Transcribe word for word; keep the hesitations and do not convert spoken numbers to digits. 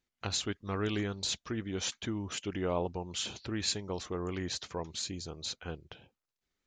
As with Marillion's previous two studio albums, three singles were released from "Seasons End".